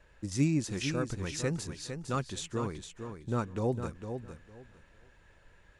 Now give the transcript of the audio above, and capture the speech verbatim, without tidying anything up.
Disease has sharpened my senses, not destroyed, not dulled them.